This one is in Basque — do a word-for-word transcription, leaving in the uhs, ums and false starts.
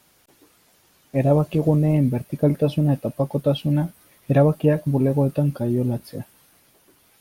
Erabakiguneen bertikaltasuna eta opakotasuna, erabakiak bulegoetan kaiolatzea.